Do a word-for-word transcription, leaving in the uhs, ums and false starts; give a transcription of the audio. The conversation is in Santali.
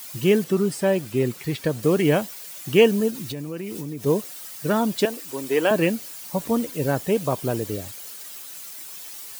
ᱜᱮᱞᱛᱩᱨᱩᱭᱥᱟᱭ ᱜᱮᱞ ᱠᱷᱨᱤᱥᱴᱟᱵᱫᱚ ᱨᱮᱭᱟᱜ ᱜᱮᱞᱢᱤᱫ ᱡᱟᱱᱩᱣᱟᱨᱤ ᱩᱱᱤ ᱫᱚ ᱨᱟᱢᱪᱟᱸᱫᱽ ᱵᱩᱸᱫᱮᱞᱟ ᱨᱮᱱ ᱦᱚᱯᱚᱱ ᱮᱨᱟᱛᱮ ᱵᱟᱯᱞᱟ ᱞᱮᱫᱮᱭᱟ ᱾